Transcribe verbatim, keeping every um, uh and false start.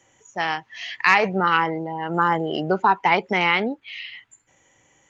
قاعد مع ال- مع الدفعة بتاعتنا يعني.